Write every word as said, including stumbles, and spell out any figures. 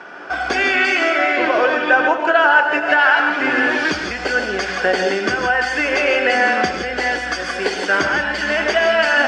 وبقول ده بكره هتتعدي الدنيا تسلم موازينا بناس نسيت عننا.